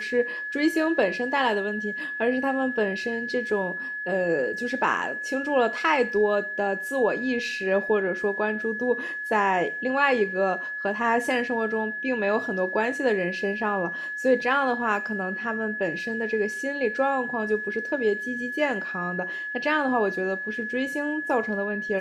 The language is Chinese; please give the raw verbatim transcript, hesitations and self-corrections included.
是追星本身带来的问题，而是他们本身这种呃，就是把倾注了太多的自我意识或者说关注度在另外一个和他现实生活中并没有很多关系的人身上了，所以这样的话可能他们本身的这个心理状况就不是特别积极健康的。那这样的话我觉得不是追星造成的问题，